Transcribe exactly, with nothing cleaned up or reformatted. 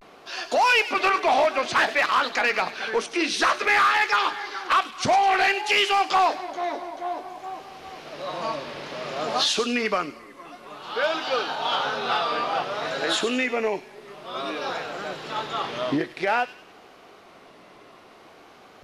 कोई बुजुर्ग हो जो साहिब हाल करेगा उसकी इज्जत में आएगा। अब छोड़ इन चीजों को, सुन्नी बन, बिल्कुल सुन्नी बनो। ये क्या